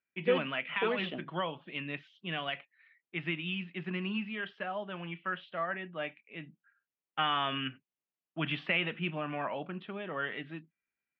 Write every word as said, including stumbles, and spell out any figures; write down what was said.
you doing? Like, how portion. is the growth in this? You know, like, is it easy? Is it an easier sell than when you first started? Like, it, um, would you say that people are more open to it, or is it